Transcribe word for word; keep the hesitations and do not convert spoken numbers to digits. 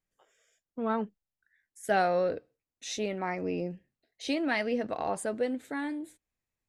Wow. So she and Miley, she and Miley have also been friends.